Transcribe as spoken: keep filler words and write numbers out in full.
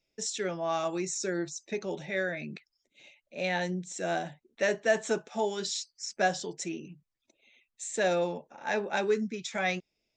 sister-in-law always serves pickled herring, and uh, that that's a Polish specialty. So I I wouldn't be trying